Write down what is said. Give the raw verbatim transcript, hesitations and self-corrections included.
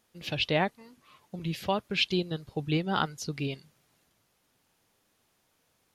verstärken, um die fortbestehenden Probleme anzugehen.